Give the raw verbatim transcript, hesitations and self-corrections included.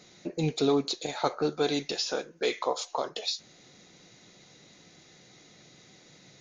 It includes a Huckleberry Dessert Bake-Off contest.